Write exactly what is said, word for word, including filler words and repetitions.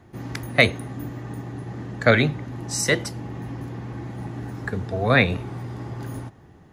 Hey, Cody, sit. Good boy.